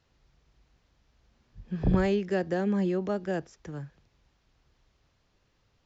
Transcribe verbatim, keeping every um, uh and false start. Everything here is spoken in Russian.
мои года мое богатство